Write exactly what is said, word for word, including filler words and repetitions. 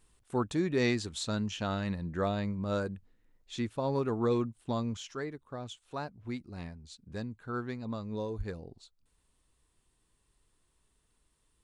For two days of sunshine and drying mud, she followed a road flung straight across flat wheatlands, then curving among low hills.